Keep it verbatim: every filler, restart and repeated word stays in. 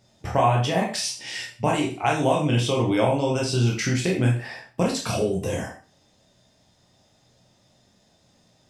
projects. Buddy, I love Minnesota. We all know this is a true statement, but it's cold there.